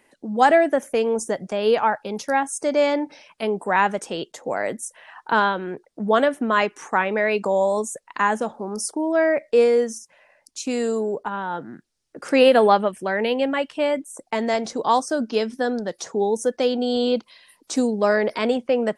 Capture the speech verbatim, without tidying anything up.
what are the things that they are interested in and gravitate towards. Um, one of my primary goals as a homeschooler is to um, create a love of learning in my kids, and then to also give them the tools that they need to learn anything that